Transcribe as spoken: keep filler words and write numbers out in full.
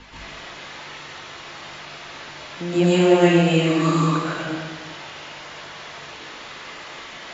Не